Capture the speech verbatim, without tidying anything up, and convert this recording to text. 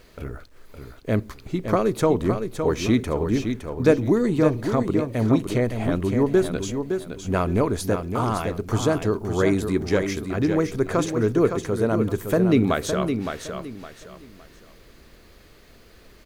And he probably told you, or she told you, that we're a young company and we can't handle your business. Now notice that I, the presenter, raised the objection. I didn't wait for the customer to do it because then I'm defending myself.